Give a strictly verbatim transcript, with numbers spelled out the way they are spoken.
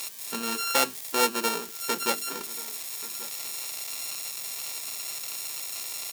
in a sub-orbital trajectory.